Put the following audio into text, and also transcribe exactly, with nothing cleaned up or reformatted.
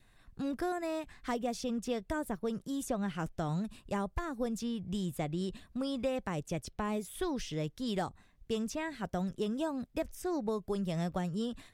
不过呢，学业成绩九十分以上的学童，有百分之二十二每礼拜食一摆素食的记录，并且学童营养摄取无均衡的原因，